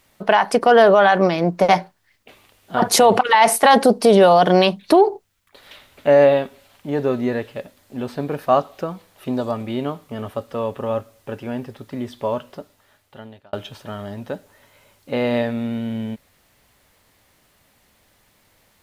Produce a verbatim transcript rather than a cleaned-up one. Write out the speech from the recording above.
Pratico regolarmente. Ah, Faccio ok. palestra tutti i giorni. Tu? Eh, io devo dire che l'ho sempre fatto, fin da bambino, mi hanno fatto provare praticamente tutti gli sport, tranne calcio stranamente. Ehm,